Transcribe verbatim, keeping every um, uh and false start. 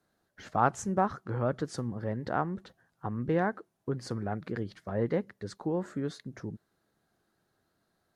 Schwarzenbach gehörte zum Rentamt Amberg und zum Landgericht Waldeck des Kurfürstentums.